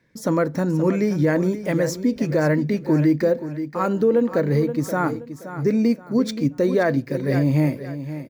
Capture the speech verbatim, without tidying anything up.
समर्थन मूल्य यानी एम एस पी की गारंटी को लेकर आंदोलन कर रहे किसान दिल्ली कूच की तैयारी कर रहे हैं।